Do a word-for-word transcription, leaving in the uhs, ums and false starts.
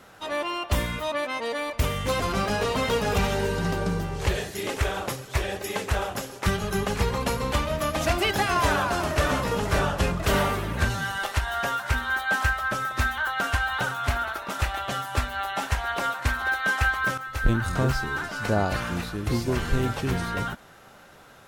Pinchas Dad, Google Pages.